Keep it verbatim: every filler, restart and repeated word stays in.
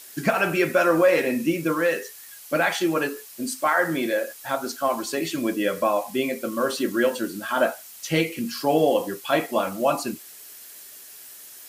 There's got to be a better way, and indeed there is. But actually what it inspired me to have this conversation with you about being at the mercy of realtors and how to take control of your pipeline once and